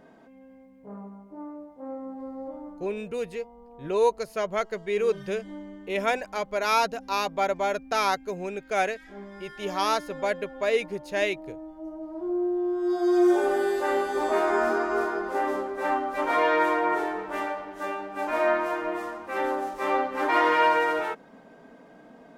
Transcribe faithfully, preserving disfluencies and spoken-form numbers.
Kunduz लोकसभक विरुद्ध एहन अपराध आ बर्बरताक हुनकर इतिहास बड्ड पैघ छैक।